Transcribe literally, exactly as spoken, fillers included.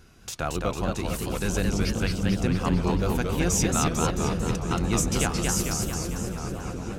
Darüber konnte ich vor der Sendung sprechen mit dem Hamburger Verkehrssenator, mit Agnes Tjax.